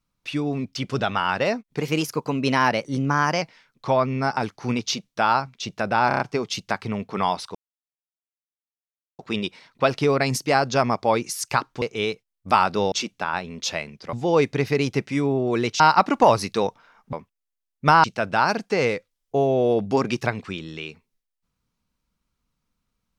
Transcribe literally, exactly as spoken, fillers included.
più un tipo da mare. Preferisco combinare il mare con alcune città, città d'arte o città che non conosco. Quindi qualche ora in spiaggia, ma poi scappo e vado città in centro. Voi preferite più le città? A proposito, ma città d'arte o borghi tranquilli?